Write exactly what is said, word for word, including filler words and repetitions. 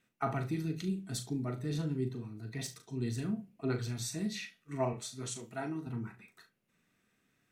A partir d'aquí es converteix en habitual d'aquest coliseu on exerceix rols de soprano dramàtic.